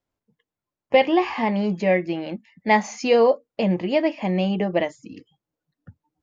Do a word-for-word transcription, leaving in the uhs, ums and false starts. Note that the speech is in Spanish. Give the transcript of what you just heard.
Perla Honey Jardine nació en Río de Janeiro, Brasil.